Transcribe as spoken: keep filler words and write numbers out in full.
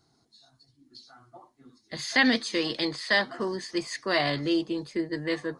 A cemetery encircles the square leading to the river